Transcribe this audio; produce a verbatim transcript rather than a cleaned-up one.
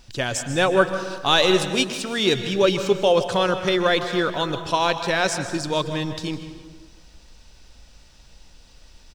Podcast Network. Uh, it is week three of B Y U football with Connor Pay right here on the podcast, and please welcome in Team